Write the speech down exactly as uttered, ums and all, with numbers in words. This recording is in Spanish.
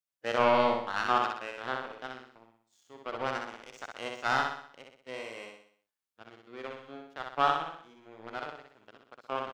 Pero, mano, las películas napolitanas son súper buenas. Esa, esa, este, también tuvieron mucha fama y muy buena recepción de las personas.